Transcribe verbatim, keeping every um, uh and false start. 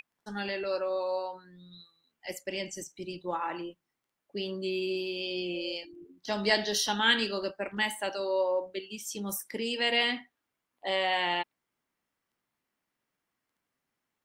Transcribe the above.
sono le loro mh, esperienze spirituali. Quindi c'è un viaggio sciamanico che per me è stato bellissimo scrivere. eh,